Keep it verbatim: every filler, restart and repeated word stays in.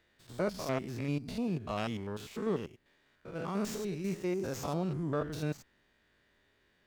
website is maintained by yours truly. But honestly, these days, as someone who represents